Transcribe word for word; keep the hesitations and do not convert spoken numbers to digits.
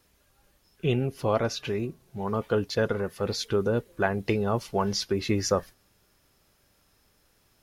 In forestry, monoculture refers to the planting of one species of